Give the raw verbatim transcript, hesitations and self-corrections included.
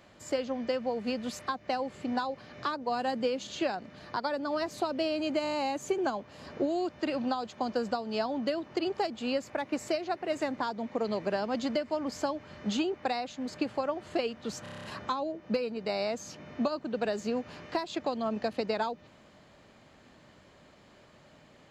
sejam devolvidos até o final agora deste ano. Agora, não é só B N D E S, não. O Tribunal de Contas da União deu trinta dias para que seja apresentado um cronograma de devolução de empréstimos que foram feitos ao B N D E S, Banco do Brasil, Caixa Econômica Federal,